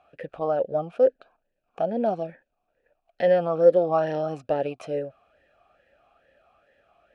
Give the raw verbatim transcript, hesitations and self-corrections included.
he could pull out one foot, then another, and in a little while his body too.